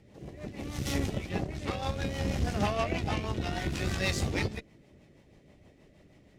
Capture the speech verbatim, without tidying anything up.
You get falling and hauling all night in this windy